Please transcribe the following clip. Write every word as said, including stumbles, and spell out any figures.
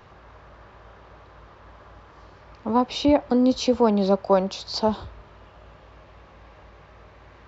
вообще он ничего не закончится